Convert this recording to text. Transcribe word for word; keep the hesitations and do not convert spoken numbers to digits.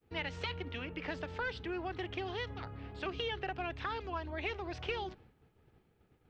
had a second Dewey because the first Dewey wanted to kill Hitler. So he ended up on a timeline where Hitler was killed